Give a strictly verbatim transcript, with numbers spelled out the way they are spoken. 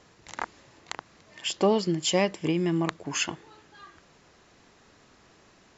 что означает время маркуша